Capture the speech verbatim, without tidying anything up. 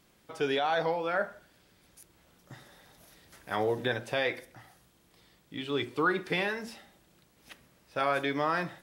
To the eye hole there. And we're going to take usually three pins. That's how I do mine.